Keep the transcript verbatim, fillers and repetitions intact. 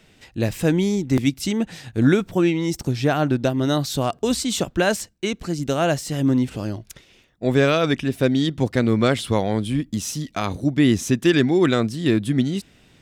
la famille des victimes. Le Premier ministre Gérald Darmanin sera aussi sur place et présidera la cérémonie, Florian. On verra avec les familles pour qu'un hommage soit rendu ici à Roubaix. C'était les mots lundi du ministre.